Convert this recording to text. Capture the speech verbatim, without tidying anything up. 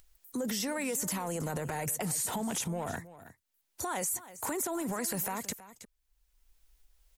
luxurious Italian leather bags, and so much more. Plus, Quince only works with factory